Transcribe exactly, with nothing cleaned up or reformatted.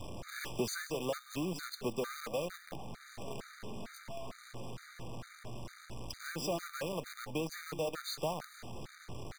C'est lundi, le W. It's unavailable. Busy with other stuff.